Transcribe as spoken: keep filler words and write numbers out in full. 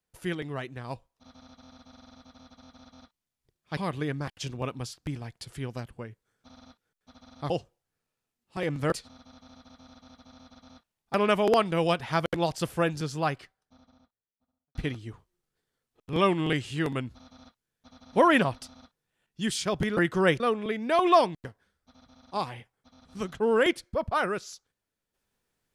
feeling right now. I hardly imagine what it must be like to feel that way. Oh, I am there. I don't ever wonder what having lots of friends is like. Pity you. Lonely human. Worry not. You shall be very great, lonely no longer. I, the great Papyrus.